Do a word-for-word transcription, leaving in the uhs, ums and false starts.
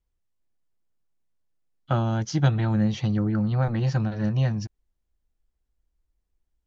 呃，基本没有人选游泳，因为没什么人练着。